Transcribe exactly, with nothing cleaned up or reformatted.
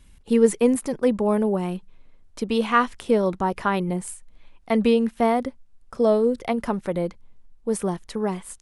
He was instantly borne away, to be half killed by kindness, and being fed, clothed, and comforted, was left to rest.